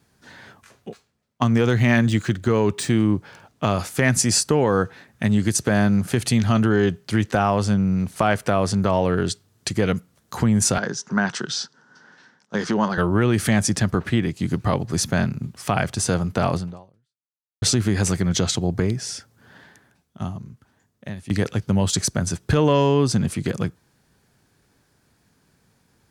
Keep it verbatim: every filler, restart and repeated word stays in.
On the other hand, you could go to a fancy store and you could spend fifteen hundred dollars, three thousand dollars, five thousand dollars to get a queen-sized mattress. Like if you want like a really fancy Tempur-Pedic, you could probably spend five to seven thousand dollars. Especially if it has like an adjustable base. Um, and if you get like the most expensive pillows, and if you get like